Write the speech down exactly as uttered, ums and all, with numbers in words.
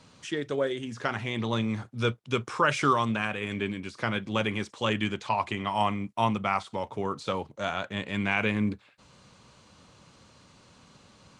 appreciate the way he's kind of handling the the pressure on that end and, and just kind of letting his play do the talking on on the basketball court. So uh, in, in that end,